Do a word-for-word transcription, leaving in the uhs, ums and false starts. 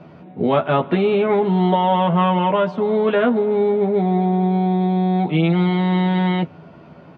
وأطيعوا الله ورسوله إن